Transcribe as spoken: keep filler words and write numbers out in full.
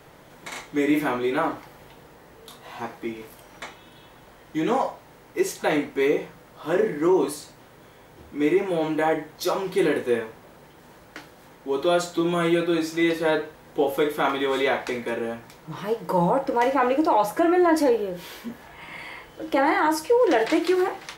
मेरी फैमिली ना happy. You know इस टाइम पे हर रोज मेरे मॉम डैड जम के लड़ते हैं। वो तो आज तुम आई हो तो इसलिए शायद परफेक्ट फैमिली वाली एक्टिंग कर रहे हैं। माय गॉड, तुम्हारी फैमिली को तो ऑस्कर मिलना चाहिए। क्या है, आज क्यों लड़ते क्यों है?